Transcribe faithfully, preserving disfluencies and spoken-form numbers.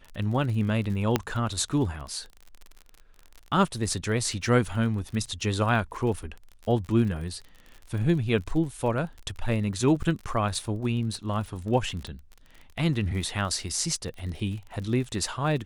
and one he made in the old Carter schoolhouse. After this address he drove home with Mister Josiah Crawford, Old Bluenose, for whom he had pulled fodder to pay an exorbitant price for Weem's Life of Washington, and in whose house his sister and he had lived as hired